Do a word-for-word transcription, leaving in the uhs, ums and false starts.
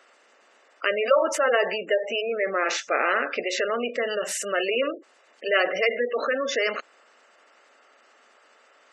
אני לא רוצה להגיד דתיים עם ההשפעה, כדי שלא ניתן לסמלים להדהד בתוכנו שהם